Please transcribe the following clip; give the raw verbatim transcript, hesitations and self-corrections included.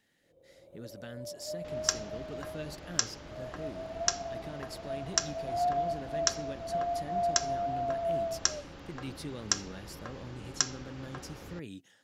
It was the band's second single, but the first as The Who. I Can't Explain hit U K stores and eventually went top ten, topping out at number eight. Didn't do too well in the U S though, only hitting number ninety-three.